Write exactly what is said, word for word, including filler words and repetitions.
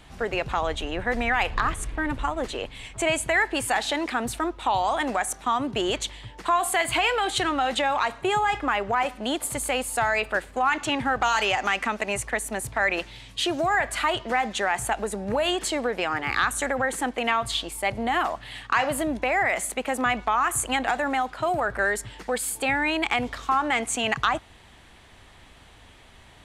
for the apology. You heard me right. Ask for an apology. Today's therapy session comes from Paul in West Palm Beach. Paul says, hey, Emotional Mojo, I feel like my wife needs to say sorry for flaunting her body at my company's Christmas party. She wore a tight red dress that was way too revealing. I asked her to wear something else. She said no. I was embarrassed because my boss and other male coworkers were staring and commenting. I